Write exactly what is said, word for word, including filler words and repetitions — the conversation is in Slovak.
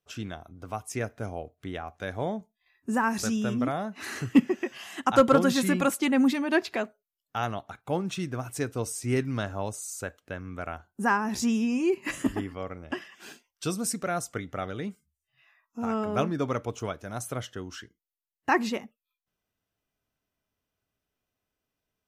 Čína dvacátého pátého září septembra. A to a proto, končí... že se prostě nemůžeme dočkat. Áno, a končí dvacátého siedmeho septembra. Září. Výborne. Čo sme si pre vás pripravili? Tak, uh... veľmi dobre počúvajte, nastražte uši. Takže,